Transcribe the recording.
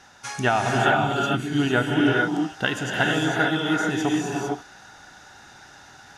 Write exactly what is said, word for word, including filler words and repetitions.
Ja, habe ich ja immer das Gefühl, ja gut, ja gut, da ist es kein Jucker gewesen. Ich hoffe,